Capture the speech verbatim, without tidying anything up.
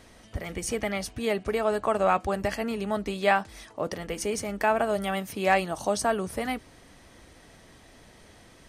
treinta y siete en Espía, El Priego de Córdoba, Puente Genil y Montilla, o treinta y seis en Cabra, Doña Mencía, Hinojosa, Lucena y